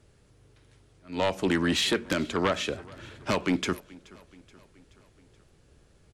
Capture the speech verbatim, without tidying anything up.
Unlawfully reship them to Russia, helping to